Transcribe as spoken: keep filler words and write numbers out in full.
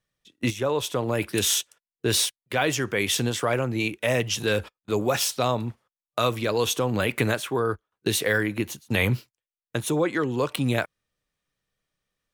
is Yellowstone Lake, this this geyser basin is right on the edge, the the west thumb of Yellowstone Lake, and that's where this area gets its name. And so what you're looking at